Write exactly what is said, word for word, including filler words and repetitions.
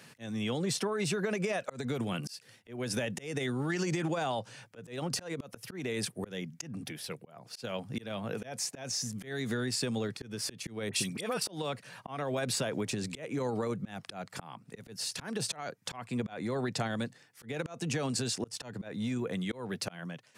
And the only stories you're going to get are the good ones. It was that day they really did well, but they don't tell you about the three days where they didn't do so well. So, you know, that's that's very, very similar to the situation. Give us a look on our website, which is get your roadmap dot com. If it's time to start talking about your retirement, forget about the Joneses. Let's talk about you and your retirement.